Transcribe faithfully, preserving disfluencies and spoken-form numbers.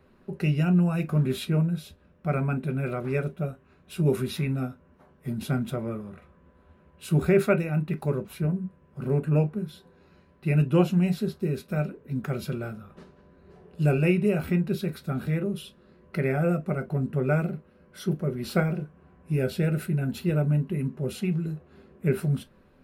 que ya no hay condiciones para mantener abierta su oficina en San Salvador. Su jefa de anticorrupción, Ruth López, tiene dos meses de estar encarcelada. La ley de agentes extranjeros, creada para controlar, supervisar y hacer financieramente imposible el funcionamiento